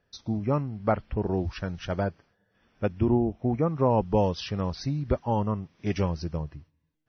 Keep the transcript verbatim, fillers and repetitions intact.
گویان بر تو روشن شود و دروغگویان را بازشناسی به آنان اجازه دادی.